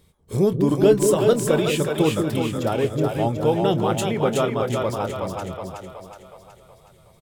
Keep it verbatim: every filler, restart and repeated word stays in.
હું દુર્ગંધ સહન કરી શકતો નથી જ્યારે હું હોંગકોંગના માછલી બજારમાંથી પસાર થાઉં છું.